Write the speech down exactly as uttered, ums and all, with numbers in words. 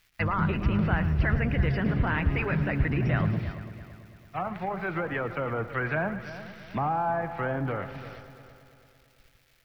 eighteen plus. Terms and conditions apply. See website for details. Armed Forces Radio Service presents My Friend Earth.